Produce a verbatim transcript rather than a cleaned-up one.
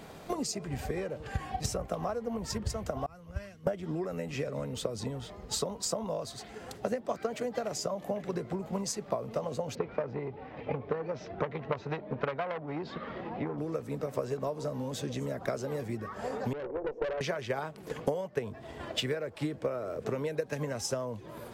Município de Feira, de Santa Amaro, é do município de Santa Amaro, não é, não é de Lula nem de Jerônimo sozinhos, são, são nossos. Mas é importante a interação com o poder público municipal, então nós vamos ter que fazer entregas para que a gente possa entregar logo isso e o Lula vir para fazer novos anúncios de Minha Casa Minha Vida. Minha vida será já já. Ontem tiveram aqui para a minha determinação